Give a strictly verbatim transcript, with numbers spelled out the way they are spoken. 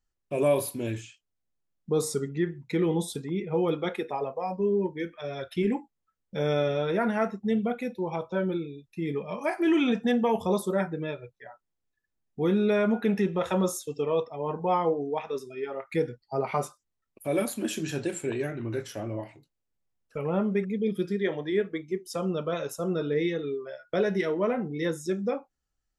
خلاص ماشي. بص، بتجيب كيلو ونص دقيق، هو الباكت على بعضه بيبقى كيلو. آه يعني هات اتنين باكت وهتعمل كيلو، او اعملوا الاتنين بقى وخلاص وريح دماغك يعني. وممكن تبقى خمس فطيرات او اربعة وواحدة صغيرة كده على حسب. خلاص ماشي، مش هتفرق يعني، ما جاتش على واحدة. تمام. بتجيب الفطير يا مدير، بتجيب سمنة بقى، سمنة اللي هي البلدي اولا، اللي هي الزبدة.